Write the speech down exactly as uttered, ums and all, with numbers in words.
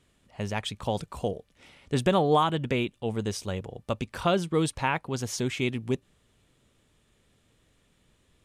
has actually called a cult. There's been a lot of debate over this label, but because Rose Pak was associated with